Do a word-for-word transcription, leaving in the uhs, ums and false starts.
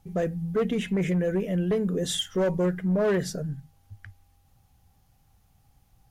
by British missionary and linguist Robert Morrison.